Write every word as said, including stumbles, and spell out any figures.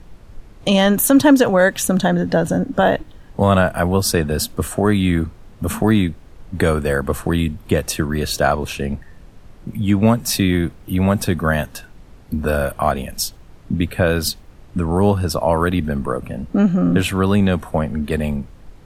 And sometimes it works, sometimes it doesn't. But well, and I, I will say this, before you before you go there, before you get to reestablishing, you want to you want to grant the audience, because the rule has already been broken. Mm-hmm. There's really no point in getting